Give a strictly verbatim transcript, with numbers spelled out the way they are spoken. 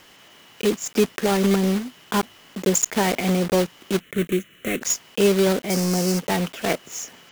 Its deployment up the sky enabled it to detect aerial and maritime threats.